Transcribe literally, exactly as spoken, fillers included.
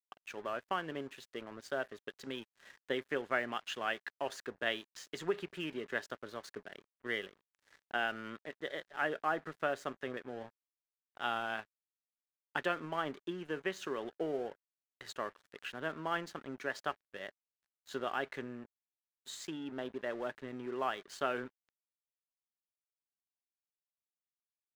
much, although I find them interesting on the surface, but to me, they feel very much like Oscar bait. It's Wikipedia dressed up as Oscar bait, really. Um, it, it, I, I prefer something a bit more... Uh, I don't mind either visceral or historical fiction. I don't mind something dressed up a bit so that I can see maybe their work in a new light. So